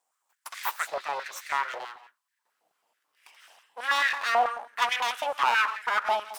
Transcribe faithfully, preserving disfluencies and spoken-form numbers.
Psychologist Gabrielle. Yeah, um, I mean, I think I have probably